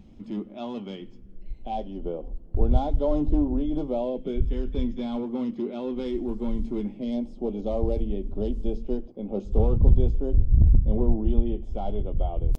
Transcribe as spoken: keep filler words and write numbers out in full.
To elevate Aggieville. We're not going to redevelop it, tear things down. We're going to elevate. We're going to enhance what is already a great district and historical district, and we're really excited about it.